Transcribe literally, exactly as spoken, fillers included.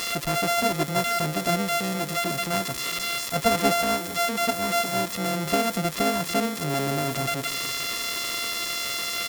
og der forstår vi det også som det andet sted, når vi ser klakker. Og der forstår vi også, at man væsentligt bedre til, end man er i